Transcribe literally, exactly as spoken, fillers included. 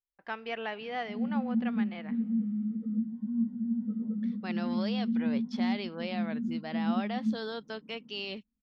a cambiar la vida de una u otra manera. Bueno, voy a aprovechar y voy a participar. Ahora solo toca que